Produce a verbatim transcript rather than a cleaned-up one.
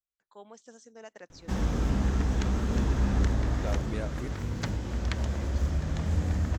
cómo estás haciendo la tracción. Claro, mira,